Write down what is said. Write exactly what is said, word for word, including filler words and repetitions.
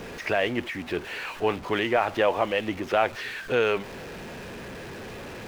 Klar eingetütet. Und ein Kollege hat ja auch am Ende gesagt, äh,